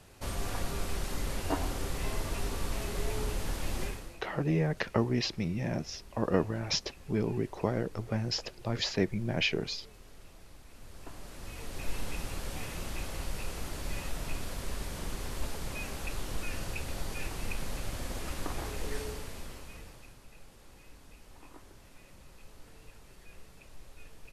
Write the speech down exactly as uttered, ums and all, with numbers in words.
Cardiac arrhythmias or arrest will require advanced life-saving measures.